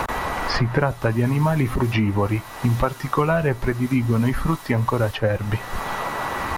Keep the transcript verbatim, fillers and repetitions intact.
Si tratta di animali frugivori, in particolare prediligono i frutti ancora acerbi.